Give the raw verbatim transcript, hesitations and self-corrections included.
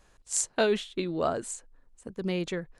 "So she was," said the Major,